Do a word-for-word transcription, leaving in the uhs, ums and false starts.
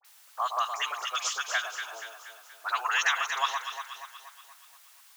اه، انت ليه ما تقدرش ترجع للريموت؟ ما انا اوريدي عملت لوحدي.